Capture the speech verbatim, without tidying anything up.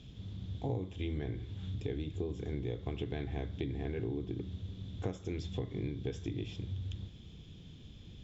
All three men, their vehicles and their contraband have been handed over to the customs for investigation.